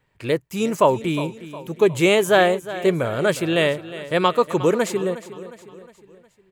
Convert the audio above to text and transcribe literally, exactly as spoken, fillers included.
फाटल्या तीन फावटीं तुका जें जाय तें मेळनाशिल्लें हें म्हाका खबर नाशिल्लें.